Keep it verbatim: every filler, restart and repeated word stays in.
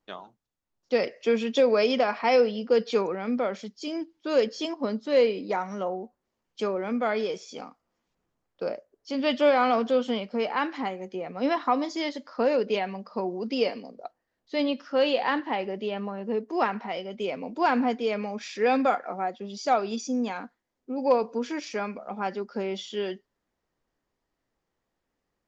行，对，就是这唯一的，还有一个九人本儿是惊醉惊魂醉阳楼，九人本儿也行。对，金醉周阳楼就是你可以安排一个 D M， 因为豪门系列是可有 D M 可无 D M 的，所以你可以安排一个 D M， 也可以不安排一个 D M。不安排 D M 十人本的话就是孝仪新娘，如果不是十人本的话就可以是